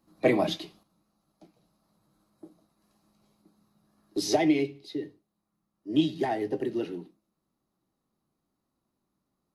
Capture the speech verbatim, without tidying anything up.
примашки. Заметьте, не я это предложил.